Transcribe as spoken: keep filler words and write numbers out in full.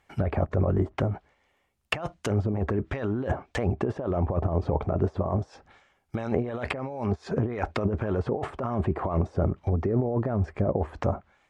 när katten var liten. Katten, som heter Pelle, tänkte sällan på att han saknade svans. Men elaka Måns retade Pelle så ofta han fick chansen, och det var ganska ofta.